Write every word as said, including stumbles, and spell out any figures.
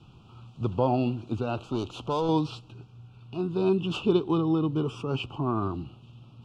the bone is actually exposed, and then just hit it with a little bit of fresh perm.